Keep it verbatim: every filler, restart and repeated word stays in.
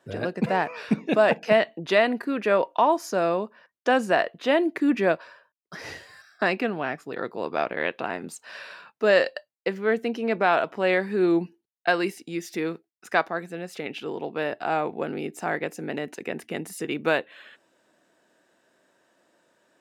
That. Look at that. But Ken, Gen Kujo also does that. Gen Kujo, I can wax lyrical about her at times. But if we're thinking about a player who, at least used to, Scott Parkinson has changed a little bit uh, when we saw her get some minutes against Kansas City. But